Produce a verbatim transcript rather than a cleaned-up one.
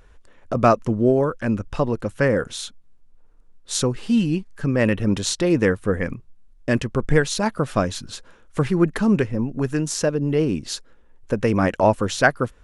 about the war and the public affairs. So he commanded him to stay there for him, and to prepare sacrifices, for he would come to him within seven days, that they might offer sacrifice